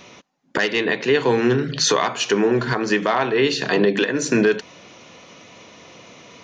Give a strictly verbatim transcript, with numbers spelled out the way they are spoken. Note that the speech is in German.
Bei den Erklärungen zur Abstimmung haben Sie wahrlich eine glänzende